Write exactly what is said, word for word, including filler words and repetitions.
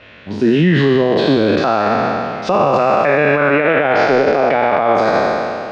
They usually roll two at a time. Sometimes, and then when the other guy stood it, I got up, I was like,